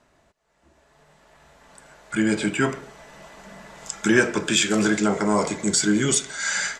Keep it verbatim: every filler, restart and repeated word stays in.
Привет, YouTube! Привет подписчикам, зрителям канала Technics Reviews!